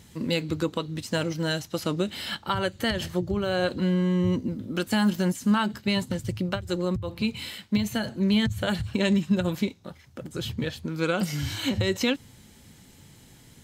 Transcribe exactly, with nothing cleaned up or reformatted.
jakby go podbić na różne sposoby, ale też w ogóle mm, wracając, że ten smak mięsny jest taki bardzo głęboki, mięsa, mięsarianinowi, o, bardzo śmieszny wyraz, ciężko